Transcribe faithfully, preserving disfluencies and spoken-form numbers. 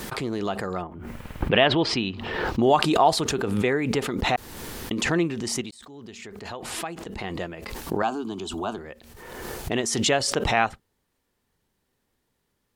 shockingly like our own. But as we'll see, Milwaukee also took a very different path in turning to the city school district to help fight the pandemic rather than just weather it. And it suggests the path